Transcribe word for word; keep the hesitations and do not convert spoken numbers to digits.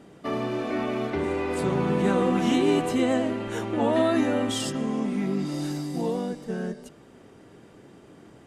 总有一天，我有属于我的。